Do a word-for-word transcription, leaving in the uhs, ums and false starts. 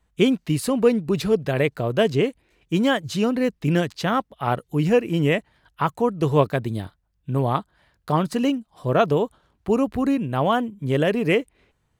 ᱤᱧ ᱛᱤᱥᱦᱚᱸ ᱵᱟᱹᱧ ᱵᱩᱡᱷᱟᱹᱣ ᱫᱟᱲᱮ ᱠᱟᱣᱫᱟ ᱡᱮ ᱤᱧᱟᱹᱜ ᱡᱤᱭᱚᱱ ᱨᱮ ᱛᱤᱱᱟᱹᱜ ᱪᱟᱯ ᱟᱨ ᱩᱭᱦᱟᱹᱨ ᱤᱧᱮ ᱟᱠᱚᱴ ᱫᱚᱦᱚ ᱟᱠᱟᱫᱤᱧᱟᱹ ᱾ ᱱᱚᱶᱟ ᱠᱟᱣᱩᱱᱥᱮᱞᱤᱝ ᱦᱚᱨᱟ ᱫᱚ ᱯᱩᱨᱟᱹᱯᱩᱨᱤ ᱱᱟᱣᱟᱱ ᱧᱮᱞᱟᱹᱨᱤ ᱨᱮ